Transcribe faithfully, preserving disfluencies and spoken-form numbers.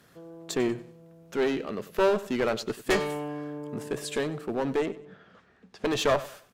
two, three on the fourth, you go down to the fifth on the fifth string for one beat. To finish off,